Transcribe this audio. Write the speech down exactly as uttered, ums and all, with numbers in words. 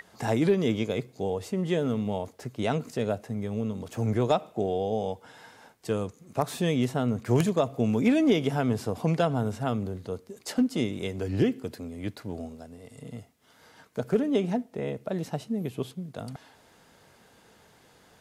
다 이런 얘기가 있고, 심지어는 뭐 특히 양극재 같은 경우는 뭐 종교 같고, 저 박순영 이사는 교주 같고 뭐 이런 얘기하면서 험담하는 사람들도 천지에 널려 있거든요, 유튜브 공간에. 그러니까 그런 얘기할 때 빨리 사시는 게 좋습니다.